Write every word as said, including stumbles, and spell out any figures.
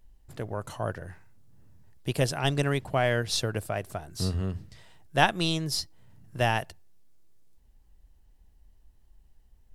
to work harder because I'm going to require certified funds. Mm-hmm. That means that